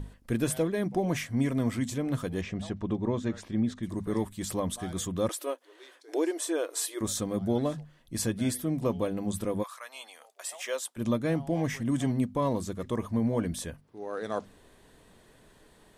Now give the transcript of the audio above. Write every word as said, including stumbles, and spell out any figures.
Предоставляем помощь мирным жителям, находящимся под угрозой экстремистской группировки «Исламское государство», боремся с вирусом Эбола и содействуем глобальному здравоохранению. А сейчас предлагаем помощь людям Непала, за которых мы молимся.